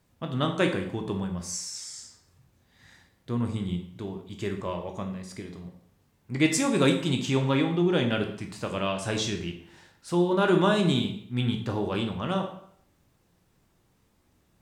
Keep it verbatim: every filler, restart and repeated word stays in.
あと何回か行こうと思います。どの日にどう行けるかは分かんないですけれども、で月曜日が一気に気温がよんどぐらいになるって言ってたから、最終日そうなる前に見に行った方がいいのかな。